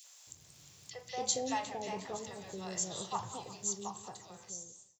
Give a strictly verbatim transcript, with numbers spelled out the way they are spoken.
The bed by the back of the river is a hot viewing spot.